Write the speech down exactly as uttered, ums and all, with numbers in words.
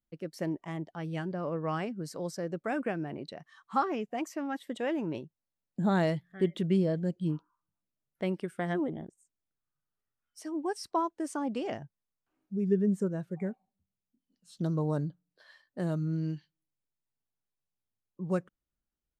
Jacobson and Ayanda Orai, who's also the program manager. Hi, thanks so much for joining me. Hi, Hi. Good to be here. Thank you. Thank you for having us. So what sparked this idea? We live in South Africa. It's number one. Um, what